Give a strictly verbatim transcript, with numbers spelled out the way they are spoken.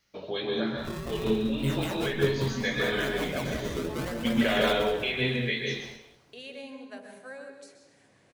Juega con un fuerte sistema de alimentación ubicado en el pecho. Eating the fruit